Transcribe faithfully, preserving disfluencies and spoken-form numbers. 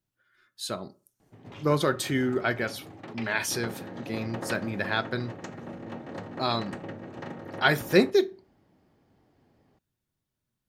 So those are two, I guess, massive games that need to happen. Um, I think that